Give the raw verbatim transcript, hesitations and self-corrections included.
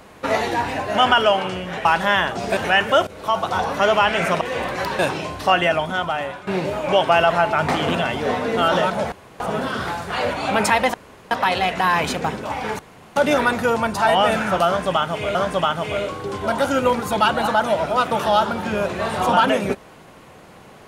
เมื่อมาลงบาร์ห้าแวนปุ๊บเข้าเขาจะบาร์หนึ่งสบายคอเรียนลงห้าใบบวกใบละพันตามจีที่หงายอยู่นั่นเลยมันใช้เป็นสไตล์แรกได้ใช่ปะข้อดีของมันคือมันใช้เป็นโซบาต้องโซบาหกต้องโซบาหกมันก็คือรวมโซบาเป็นโซบาหกเพราะว่าตัวคอร์สมันคือโซบาหนึ่ง